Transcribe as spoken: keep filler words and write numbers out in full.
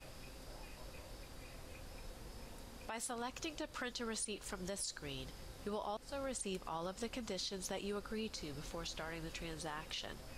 By selecting to print a receipt from this screen, you will also receive all of the conditions that you agree to before starting the transaction,